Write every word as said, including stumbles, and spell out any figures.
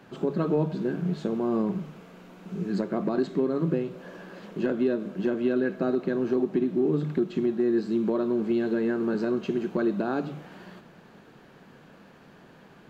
Os contragolpes, né? Isso é uma... Eles acabaram explorando bem. Já havia, já havia alertado que era um jogo perigoso, porque o time deles, embora não vinha ganhando, mas era um time de qualidade.